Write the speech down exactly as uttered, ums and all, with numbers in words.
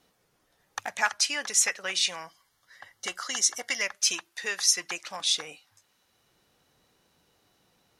À partir de cette région, des crises épileptiques peuvent se déclencher.